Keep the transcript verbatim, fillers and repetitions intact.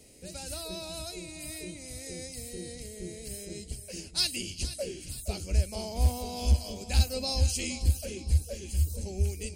علی فقر ما در باشی خون